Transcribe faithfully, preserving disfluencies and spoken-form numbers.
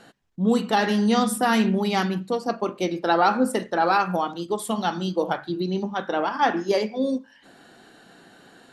muy cariñosa y muy amistosa porque el trabajo es el trabajo, amigos son amigos, aquí vinimos a trabajar y es un